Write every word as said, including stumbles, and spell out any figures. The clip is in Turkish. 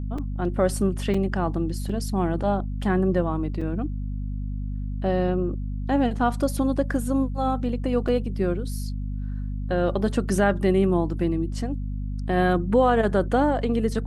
Hani personal training aldım bir süre. Sonra da kendim devam ediyorum. Ee, evet, hafta sonu da kızımla birlikte yogaya gidiyoruz. Ee, o da çok güzel bir deneyim oldu benim için. Ee, bu arada da İngilizce